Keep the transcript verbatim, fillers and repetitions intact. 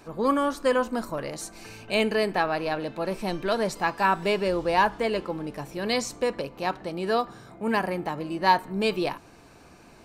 Algunos de los mejores. En renta variable, por ejemplo, destaca B B V A Telecomunicaciones P P, que ha obtenido una rentabilidad media